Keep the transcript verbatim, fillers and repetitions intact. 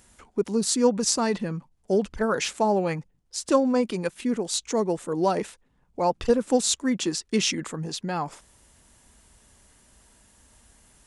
with Lucille beside him, old Parrish following, still making a futile struggle for life, while pitiful screeches issued from his mouth.